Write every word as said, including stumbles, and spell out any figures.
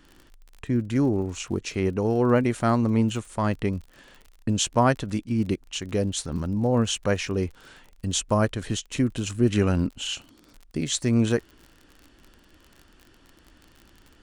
two duels which he had already found the means of fighting, in spite of the edicts against them, and more especially in spite of his tutor's vigilance. These things